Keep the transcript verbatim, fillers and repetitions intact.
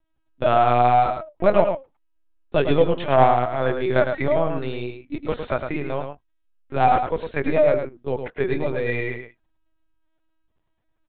la, bueno, ayudó mucho a, a la inmigración y, y cosas así, ¿no? La cosa sería lo que te digo de